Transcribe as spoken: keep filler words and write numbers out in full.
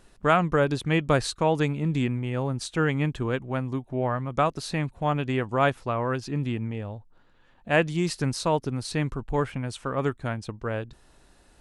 Brown bread is made by scalding Indian meal and stirring into it, when lukewarm, about the same quantity of rye flour as Indian meal. Add yeast and salt in the same proportion as for other kinds of bread.